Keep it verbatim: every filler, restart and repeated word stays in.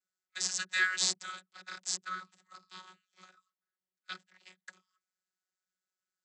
Missus Adair stood by that stile for a long while after he had gone.